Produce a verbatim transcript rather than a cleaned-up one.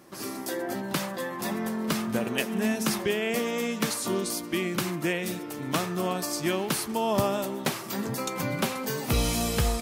Dar net nespėju suspindėti manos jausmuos.